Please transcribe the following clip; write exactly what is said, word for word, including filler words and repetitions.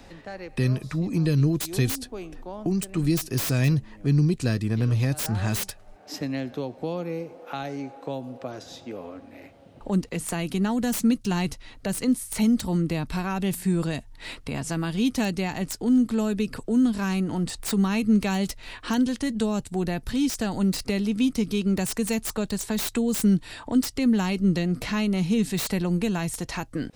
den du in der Not triffst. Und du wirst es sein, wenn du Mitleid in deinem Herzen hast. Und es sei genau das Mitleid, das ins Zentrum der Parabel führe. Der Samariter, der als ungläubig, unrein und zu meiden galt, handelte dort, wo der Priester und der Levite gegen das Gesetz Gottes verstoßen und dem Leidenden keine Hilfestellung geleistet hatten.